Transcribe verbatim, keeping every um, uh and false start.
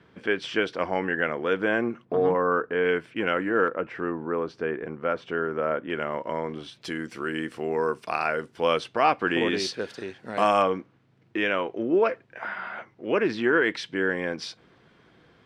if it's just a home you're going to live in, mm-hmm. or if, you know, you're a true real estate investor that, you know, owns two, three, four, five plus properties. forty, fifty, right. Um, you know, what, what is your experience